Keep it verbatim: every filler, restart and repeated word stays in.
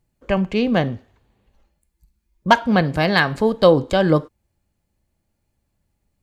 trong trí mình, bắt mình phải làm phu tù cho luật.